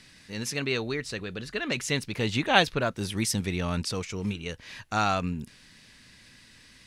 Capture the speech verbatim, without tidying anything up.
and this is going to be a weird segue, but it's going to make sense because you guys put out this recent video on social media. Um,